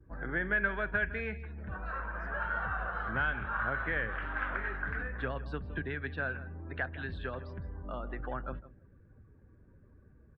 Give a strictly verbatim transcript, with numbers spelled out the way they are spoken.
Women over thirty? None. Okay. Jobs of today, which are the capitalist jobs, uh, they want a